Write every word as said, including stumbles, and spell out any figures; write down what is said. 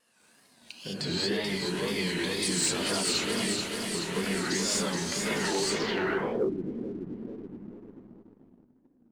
Today, today, today, today, today,